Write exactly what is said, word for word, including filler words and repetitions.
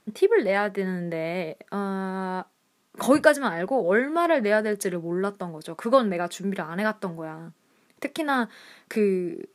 팁을 내야 되는데 어, 거기까지만 알고 얼마를 내야 될지를 몰랐던 거죠. 그건 내가 준비를 안 해갔던 거야. 특히나 그